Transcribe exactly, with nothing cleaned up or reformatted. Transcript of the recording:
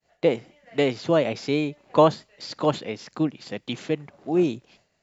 that that is why I say course course and school is a different way